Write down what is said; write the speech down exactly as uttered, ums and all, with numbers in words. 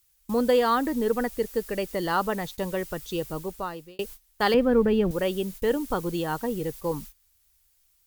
முந்தைய ஆண்டு நிறுவனத்திற்கு கிடைத்த லாப நஷ்டங்கள் பற்றிய பகுப்பாய்வே தலைவருடைய உரையின் பெரும் பகுதியாக இருக்கும்.